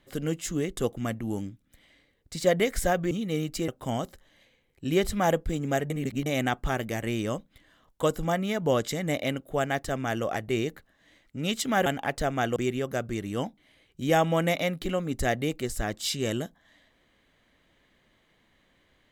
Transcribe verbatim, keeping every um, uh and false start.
nochwe tok maduong'. Tich adek sa abiriyo ne nitie koth, liet mar piny mar deni ne en apar gariyo, koth manie boche ne en kwan atamalo adek, ng'ich mar kwan atamalo abiriyo gabiriyo, yamo ne en kilomita adek e sa achiel.